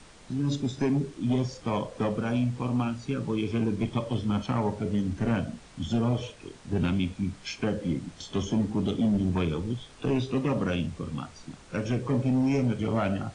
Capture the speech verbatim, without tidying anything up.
W związku z tym jest to dobra informacja, bo jeżeli by to oznaczało pewien trend wzrostu dynamiki szczepień w stosunku do innych województw, to jest to dobra informacja. Także kontynuujemy działania